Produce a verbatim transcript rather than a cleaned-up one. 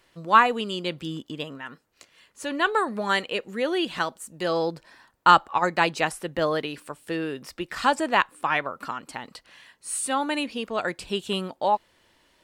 why we need to be eating them. So number one, it really helps build up our digestibility for foods because of that fiber content. So many people are taking all